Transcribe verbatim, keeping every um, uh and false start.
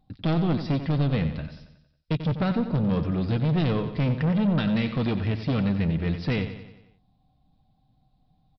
Todo el ciclo de ventas. Equipado con módulos de video que incluyen manejo de objeciones de nivel C,